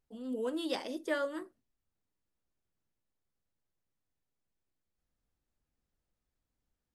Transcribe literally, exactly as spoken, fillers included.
cũng muốn như vậy hết trơn á.